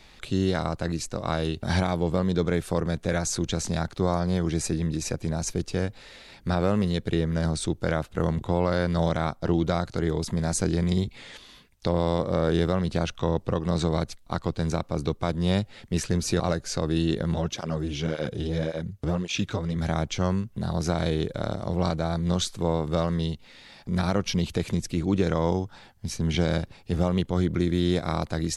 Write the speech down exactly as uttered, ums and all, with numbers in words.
a takisto aj hrá vo veľmi dobrej forme teraz súčasne aktuálne, už je sedemdesiaty na svete. Má veľmi nepríjemného súpera v prvom kole, Nóra Rúda, ktorý je ôsmy nasadený. To je veľmi ťažko prognozovať, ako ten zápas dopadne. Myslím si Alexovi Molčanovi, že je veľmi šikovným hráčom. Naozaj ovláda množstvo veľmi náročných technických úderov. Myslím, že je veľmi pohyblivý a takisto